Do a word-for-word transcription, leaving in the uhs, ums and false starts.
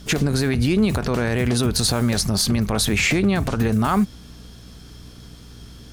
учебных заведений, которая реализуется совместно с Минпросвещения, продлена